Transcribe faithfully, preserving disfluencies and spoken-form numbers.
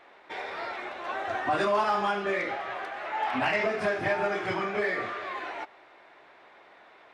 பதினோராம் ஆண்டு நடைபெற்ற தேர்தலுக்கு முன்பு